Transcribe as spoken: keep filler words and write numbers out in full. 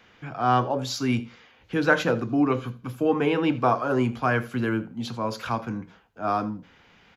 Um, obviously, he was actually at the Bulldogs before Manly, but only played through their New South Wales Cup and um,